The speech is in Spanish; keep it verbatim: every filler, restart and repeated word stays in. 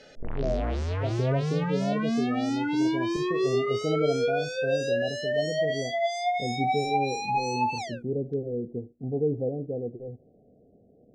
La cantidad de la ciencia de arte que ya no se reconoce, eso lo que lamentaba fue el tema reservando por la, el tipo de, de infraestructura que, que es un poco diferente a lo que es